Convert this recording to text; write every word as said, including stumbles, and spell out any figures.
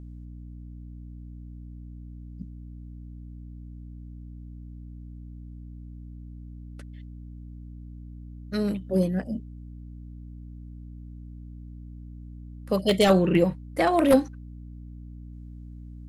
Mm, bueno, eh, porque te aburrió. Te aburrió.